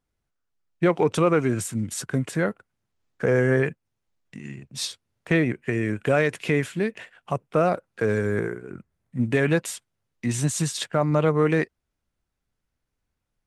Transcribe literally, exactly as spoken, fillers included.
Yok, oturabilirsin. Sıkıntı yok. Ee, şey, e, gayet keyifli. Hatta e, devlet izinsiz çıkanlara böyle